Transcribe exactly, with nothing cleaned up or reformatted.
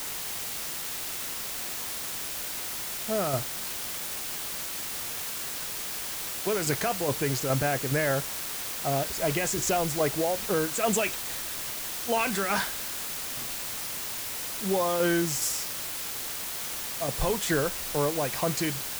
Huh. Well, there's a couple of things to unpack in there. Uh, I guess it sounds like Walt, or it sounds like Laundra was a poacher, or like hunted